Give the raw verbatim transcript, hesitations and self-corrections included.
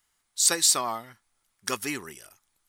Caesar Gaviria.